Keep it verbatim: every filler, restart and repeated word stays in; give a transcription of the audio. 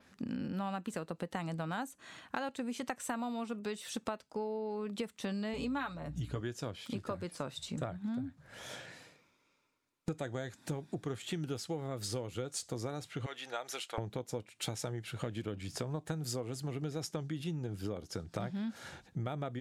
no, napisał to pytanie do nas, ale oczywiście tak samo może być w przypadku dziewczyny i mamy. I kobiecości. I kobiecości. Tak, mhm. tak. tak. No tak, bo jak to uprościmy do słowa wzorzec, to zaraz przychodzi nam, zresztą to, co czasami przychodzi rodzicom, no ten wzorzec możemy zastąpić innym wzorcem, tak? Mhm. Mama